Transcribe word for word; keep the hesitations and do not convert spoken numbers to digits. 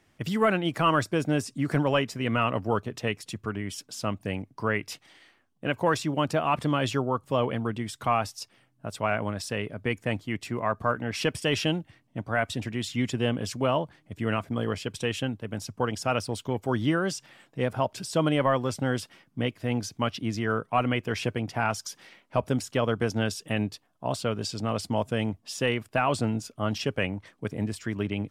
If you run an e-commerce business, you can relate to the amount of work it takes to produce something great. And of course, you want to optimize your workflow and reduce costs. That's why I want to say a big thank you to our partner, ShipStation, and perhaps introduce you to them as well. If you are not familiar with ShipStation, they've been supporting Side Hustle School for years. They have helped so many of our listeners make things much easier, automate their shipping tasks, help them scale their business, and also, this is not a small thing, save thousands on shipping with industry-leading